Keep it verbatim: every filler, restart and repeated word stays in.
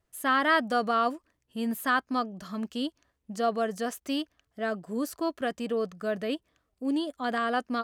सारा दबाउ, हिंसात्मक धम्की, जबरजस्ती र घुसको प्रतिरोध गर्दै उनी अदालतमा